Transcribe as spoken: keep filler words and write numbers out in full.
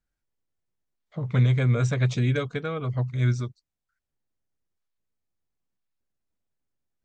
بحكم ان هي كانت المدرسة كانت شديدة وكده، ولا بحكم ايه بالظبط؟